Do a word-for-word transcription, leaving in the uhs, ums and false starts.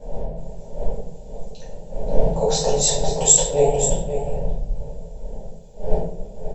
Как скрыть это преступление?